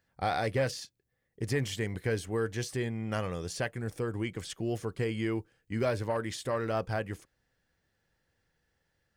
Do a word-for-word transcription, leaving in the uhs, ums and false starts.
I, I guess it's interesting because we're just in, I don't know, the second or third week of school for K U. You guys have already started up, had your